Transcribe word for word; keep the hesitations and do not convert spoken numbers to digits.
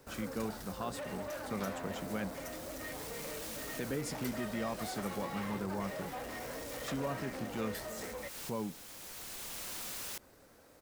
she'd go to the hospital, so that's where she went. They basically did the opposite of what my mother wanted. She wanted to just, quote,